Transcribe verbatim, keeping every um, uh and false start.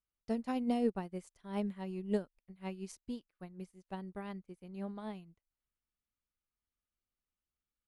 Don't I know by this time how you look and how you speak when Missus Van Brandt is in your mind?"